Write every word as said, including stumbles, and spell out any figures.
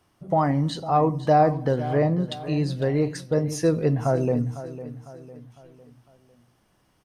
points out that the rent is very expensive in Harlem.